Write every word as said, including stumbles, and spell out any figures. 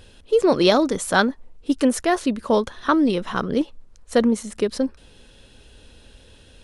"He's not the eldest son. He can scarcely be called Hamley of Hamley," said Missus Gibson.